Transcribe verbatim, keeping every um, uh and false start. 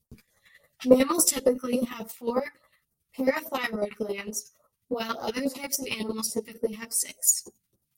Mammals typically have four parathyroid glands, while other types of animals typically have six.